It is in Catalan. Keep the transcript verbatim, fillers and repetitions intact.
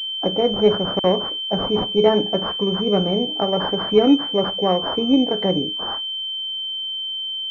Aquests F S Os assistiran exclusivament a les sessions les quals siguin requerits.